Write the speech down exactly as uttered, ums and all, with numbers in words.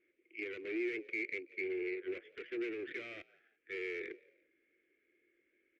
y en la medida en que, en que la situación denunciada eh,